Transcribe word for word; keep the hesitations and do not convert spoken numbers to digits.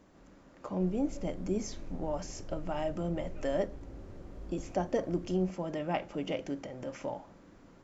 Convinced that this was A viable method IT started looking for the right project to tender for